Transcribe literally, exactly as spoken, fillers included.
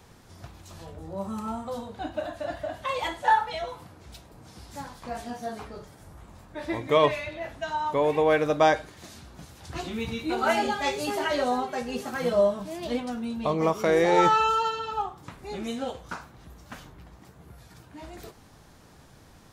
Wow! Ay, ang dami oh! Nasa likod. Oh, go. Go all the way to the back. Ay, tag-isa kayo. Tag-isa kayo. Ang laki. Mimi, look.